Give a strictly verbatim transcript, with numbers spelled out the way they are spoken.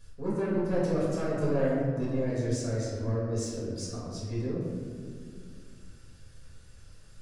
Will there be plenty of time to learn the new exercise before Miss Phillips comes? If you do,